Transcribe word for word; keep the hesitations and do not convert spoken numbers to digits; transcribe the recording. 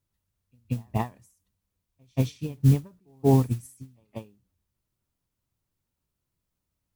embarrassed, as she had never before received